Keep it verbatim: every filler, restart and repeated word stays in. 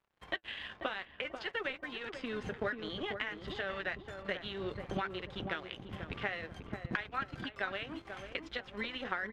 But it's just a way for you to support me and to show that, that you want me to keep going, because I want to keep going. It's just really hard